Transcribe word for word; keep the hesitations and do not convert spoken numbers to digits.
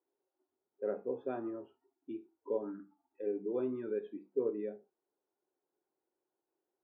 Tras dos años y con el dueño de su historia,